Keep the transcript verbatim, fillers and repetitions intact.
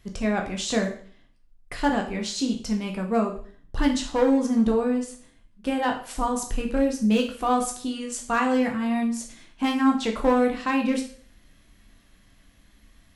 to tear up your shirt, cut up your sheet to make a rope, punch holes in doors, get up false papers, make false keys, file your irons, hang out your cord, hide your...